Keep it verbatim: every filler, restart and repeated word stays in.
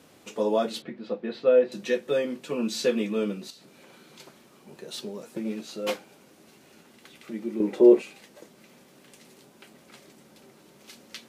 By the way, I just picked this up yesterday. It's a Jet Beam, two hundred seventy lumens. Look how small that thing is, so it's a pretty good little torch.